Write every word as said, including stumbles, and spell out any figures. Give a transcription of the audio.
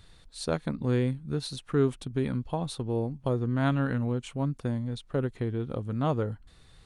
Secondly, this is proved to be impossible by the manner in which one thing is predicated of another.